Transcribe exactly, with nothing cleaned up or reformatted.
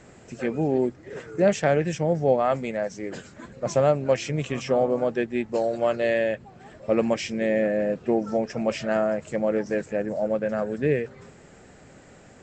که بود دیدم شرایط شما واقعا بی‌نظیر بود. مثلا ماشینی که شما به ما دادید به عنوان حالا ماشین دوم، چون ماشین که ما رزرو کردیم آماده نبوده،